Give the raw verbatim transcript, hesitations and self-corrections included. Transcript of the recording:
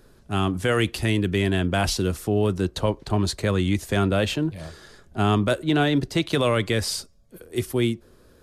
Um, very keen to be an ambassador for the Th- Thomas Kelly Youth Foundation. Yeah. Um, but, you know, in particular, I guess, if we